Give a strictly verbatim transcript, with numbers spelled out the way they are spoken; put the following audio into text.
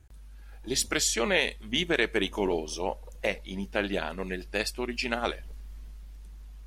L'espressione "vivere pericoloso" è in italiano nel testo originale.